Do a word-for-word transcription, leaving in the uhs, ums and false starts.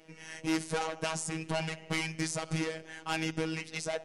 He felt that symptomatic pain disappear, and he believed, he said,